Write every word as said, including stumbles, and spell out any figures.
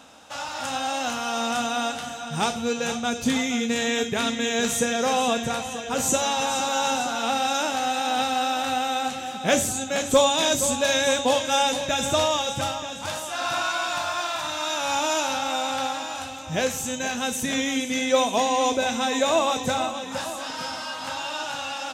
حبل متین دم صراط حسن اسم تو اصل مقدسات حسن حسینی و آب حیات